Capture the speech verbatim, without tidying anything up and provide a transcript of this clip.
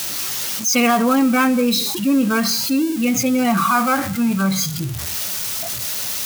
Se graduó en Brandeis University y enseñó en Harvard University.